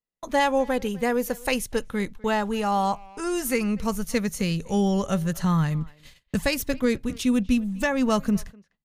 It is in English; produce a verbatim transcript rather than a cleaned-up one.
there already, there is a Facebook group where we are oozing positivity all of the time. The Facebook group, which you would be very welcome to